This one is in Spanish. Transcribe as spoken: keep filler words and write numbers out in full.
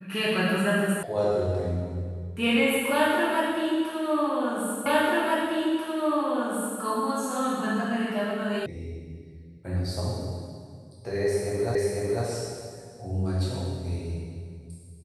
¿Qué? ¿Cuántos gatos? Cuatro tengo. Tienes cuatro gatitos. Cuatro gatitos. ¿Cómo son? Cuéntame de cada uno de ellos. Eh, bueno, son tres hembras, tres hembras, un macho. eh,